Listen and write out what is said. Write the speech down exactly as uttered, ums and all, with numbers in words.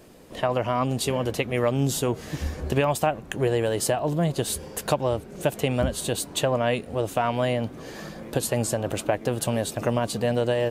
held her hand and she wanted to take me runs, so to be honest that really really settled me. Just a couple of fifteen minutes just chilling out with a family and puts things into perspective. It's only a snooker match at the end of the day.